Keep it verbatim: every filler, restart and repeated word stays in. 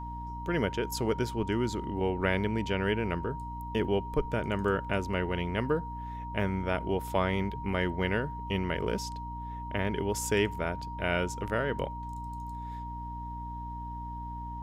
pretty much it. So what this will do is it will randomly generate a number. It will put that number as my winning number, and that will find my winner in my list, and it will save that as a variable.